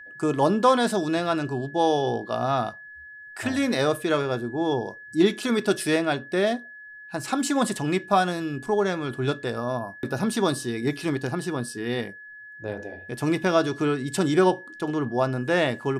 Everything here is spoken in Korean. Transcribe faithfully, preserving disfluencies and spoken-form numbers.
그 런던에서 운행하는 그 우버가 클린 에어피라고 해가지고 일 킬로미터 주행할 때 한 삼십 원씩 적립하는 프로그램을 돌렸대요. 일단 삼십 원씩, 일 킬로미터에 삼십 원씩. 네네. 적립해가지고 그 이천이백억 정도를 모았는데 그걸로